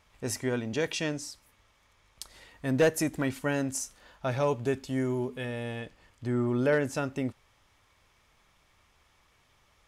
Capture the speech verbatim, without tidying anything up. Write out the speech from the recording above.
S Q L injections. And that's it, my friends. I hope that you uh, do learn something